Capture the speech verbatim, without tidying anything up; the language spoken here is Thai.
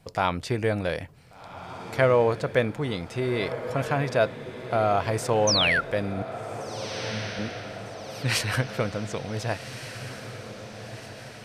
ตามชื่อเรื่องเลยแคโรลจะเป็นผู้หญิงที่ค่อนข้างที่จะไฮโซหน่อยเป็นชนชั้นสูงไม่ใช่